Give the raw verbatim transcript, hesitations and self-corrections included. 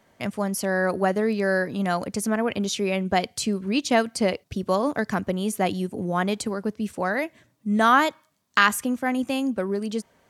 influencer, whether you're, you know, it doesn't matter what industry you're in, but to reach out to people or companies that you've wanted to work with before, not asking for anything, but really just